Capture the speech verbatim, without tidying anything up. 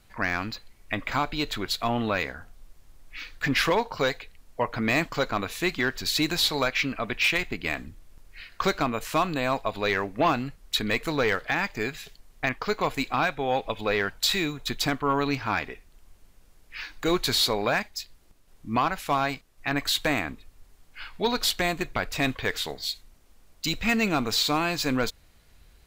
background and copy it to its own layer. Control-click or Command-click on the figure to see the selection of its shape again. Click on the thumbnail of layer one to make the layer active, and click off the eyeball of layer two to temporarily hide it. Go to Select, Modify, and Expand. We'll expand it by ten pixels. Depending on the size and resolution